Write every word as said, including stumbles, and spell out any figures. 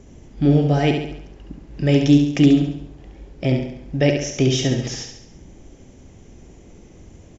Mobike, Magiclean and Bagstationz.